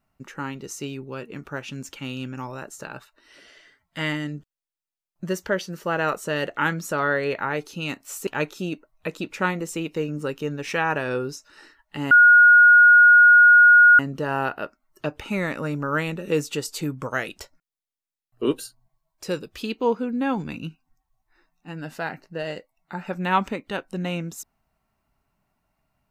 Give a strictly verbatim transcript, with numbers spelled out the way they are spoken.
trying to see what impressions came and all that stuff. And this person flat out said, I'm sorry, I can't see, I keep, I keep trying to see things like in the shadows. And, and, uh, apparently Miranda is just too bright. Oops. To the people who know me, and the fact that I have now picked up the names